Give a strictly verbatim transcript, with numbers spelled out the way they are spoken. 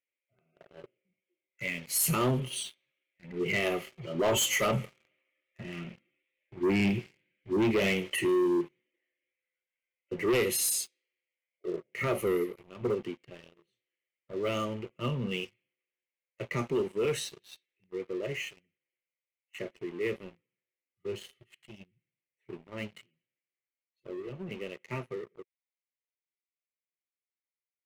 uh, and sounds, and we have the lost trump, and we we're going to address or cover a number of details around only a couple of verses in Revelation chapter eleven, verse fifteen through nineteen. So we're only going to cover